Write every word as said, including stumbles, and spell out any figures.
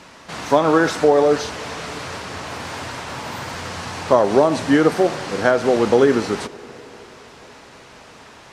Front and rear spoilers. Car runs beautiful. It has what we believe is its